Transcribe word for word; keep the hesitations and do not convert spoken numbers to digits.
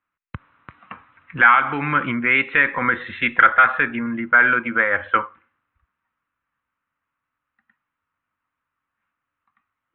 L'album invece è come se si trattasse di un livello diverso.